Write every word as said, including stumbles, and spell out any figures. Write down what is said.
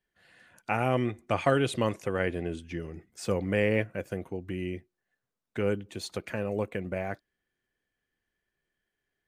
Um, the hardest month to write in is June. So May, I think, will be good just to kind of looking back